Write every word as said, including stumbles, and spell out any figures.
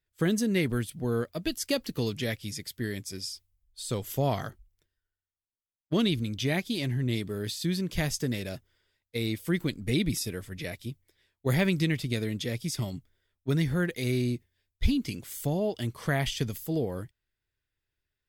Friends and neighbors were a bit skeptical of Jackie's experiences so far. One evening, Jackie and her neighbor, Susan Castaneda, a frequent babysitter for Jackie, were having dinner together in Jackie's home when they heard a painting fall and crash to the floor.